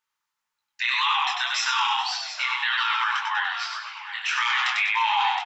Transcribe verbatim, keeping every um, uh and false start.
They locked themselves in their laboratories and tried to be bold.